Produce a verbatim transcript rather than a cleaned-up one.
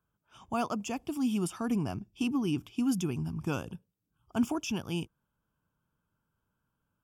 While objectively he was hurting them, he believed he was doing them good. Unfortunately,